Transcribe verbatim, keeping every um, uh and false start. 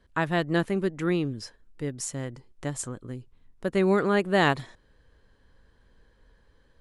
"I've had nothing but dreams," Bibbs said, desolately. "But they weren't like that."